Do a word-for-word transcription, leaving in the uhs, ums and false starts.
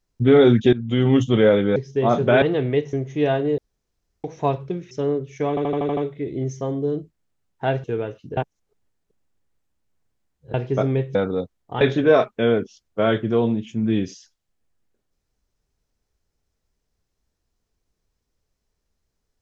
Değil mi? Ke- Duymuştur yani bir. Netflix'te Ha, yaşadığı. ben Aynen Met çünkü yani çok farklı bir sana şu anki insanlığın herkese belki de. Herkesin Met Nerede? aynı. Belki de evet. Belki de onun içindeyiz.